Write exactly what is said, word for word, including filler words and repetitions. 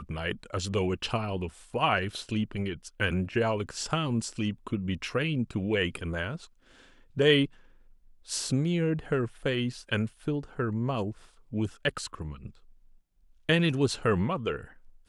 night, as though a child of five sleeping its angelic sound sleep could be trained to wake and ask. They smeared her face and filled her mouth with excrement. And it was her mother,